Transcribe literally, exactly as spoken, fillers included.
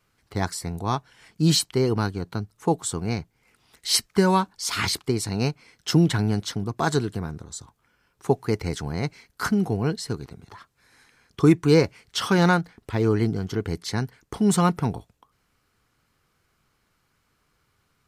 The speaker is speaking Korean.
대학생과 이십 대의 음악이었던 포크송에 십 대와 사십 대 이상의 중장년층도 빠져들게 만들어서 포크의 대중화에 큰 공을 세우게 됩니다. 도입부에 처연한 바이올린 연주를 배치한 풍성한 편곡,